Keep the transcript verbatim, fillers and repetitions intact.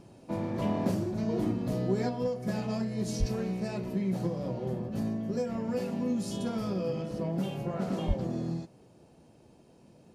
Well, look out all you stray-cat people, little red roosters on the prowl.